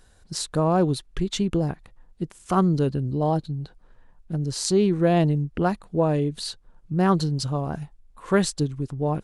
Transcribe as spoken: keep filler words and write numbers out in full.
The sky was pitchy black, it thundered and lightened, and the sea ran in black waves, mountains high, crested with white